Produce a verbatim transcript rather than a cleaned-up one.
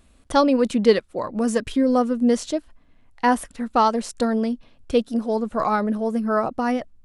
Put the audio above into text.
Tell me what you did it for. Was it pure love of mischief?" asked her father sternly, taking hold of her arm and holding her up by it.